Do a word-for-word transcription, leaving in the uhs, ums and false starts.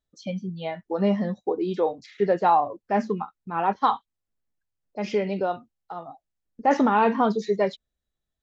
前几年国内很火的一种吃的叫甘肃麻麻辣烫，但是那个呃甘肃麻辣烫就是在